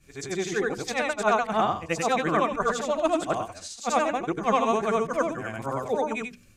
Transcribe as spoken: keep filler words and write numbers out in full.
It's Stamps dot com. It's your personal post office. Program for